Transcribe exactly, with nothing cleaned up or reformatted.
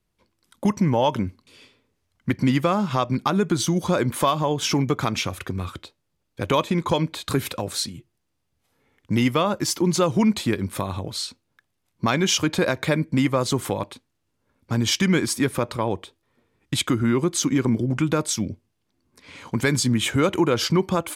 Guten Morgen. Mit Neva haben alle Besucher im Pfarrhaus schon Bekanntschaft gemacht. Wer dorthin kommt, trifft auf sie. Neva ist unser Hund hier im Pfarrhaus. Meine Schritte erkennt Neva sofort. Meine Stimme ist ihr vertraut. Ich gehöre zu ihrem Rudel dazu. Und wenn sie mich hört oder schnuppert,